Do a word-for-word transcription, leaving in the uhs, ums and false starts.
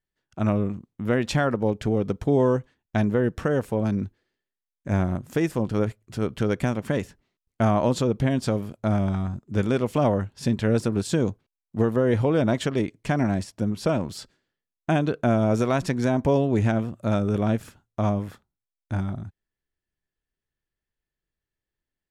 and are very charitable toward the poor and very prayerful and uh, faithful to the to, to the Catholic faith. Uh, also, the parents of uh, the Little Flower, Saint Therese of Lisieux, were very holy and actually canonized themselves. And uh, as a last example, we have uh, the life of uh,